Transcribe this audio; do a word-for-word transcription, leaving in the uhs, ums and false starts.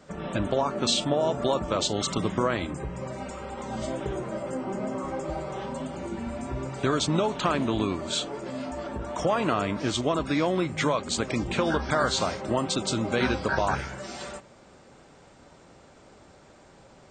and block the small blood vessels to the brain. There is no time to lose. Quinine is one of the only drugs that can kill the parasite once it's invaded the body.